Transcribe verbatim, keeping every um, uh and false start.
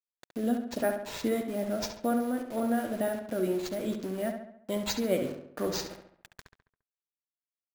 Los Trap siberianos forman una gran provincia ígnea en Siberia, Rusia.